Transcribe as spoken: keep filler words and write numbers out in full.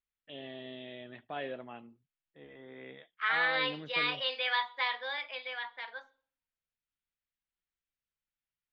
En Spider-Man. Eh, ay, no Ay, me ya, sale. el de Bastardo, el de Bastardos.